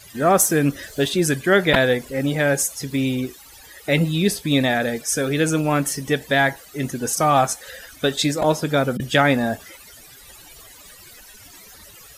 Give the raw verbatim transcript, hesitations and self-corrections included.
Dawson that she's a drug addict, and he has to be, and he used to be an addict, so he doesn't want to dip back into the sauce, but she's also got a vagina.